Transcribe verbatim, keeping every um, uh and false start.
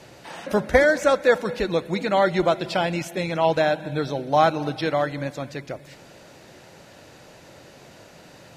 For parents out there for kids, look, we can argue about the Chinese thing and all that, and there's a lot of legit arguments on TikTok.